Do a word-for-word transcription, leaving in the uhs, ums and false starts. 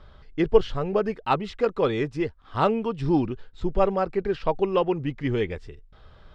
এরপর সাংবাদিক আবিষ্কার করে যে হাঙ্গঝুর সুপারমার্কেটের সকল লবণ বিক্রি হয়ে গেছে।